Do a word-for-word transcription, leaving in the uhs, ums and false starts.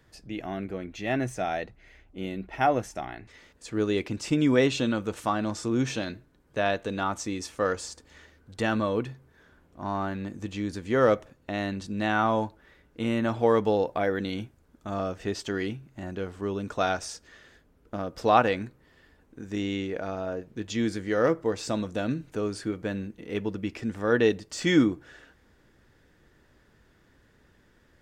the ongoing genocide in Palestine. It's really a continuation of the final solution that the Nazis first demoed on the Jews of Europe, and now, in a horrible irony of history and of ruling class uh, plotting, the uh, the Jews of Europe, or some of them, those who have been able to be converted to